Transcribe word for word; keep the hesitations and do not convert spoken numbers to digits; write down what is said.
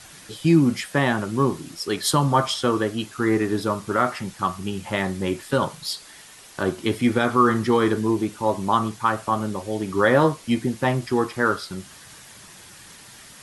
huge fan of movies, like so much so that he created his own production company, Handmade Films. Like, if you've ever enjoyed a movie called Monty Python and the Holy Grail, you can thank George Harrison.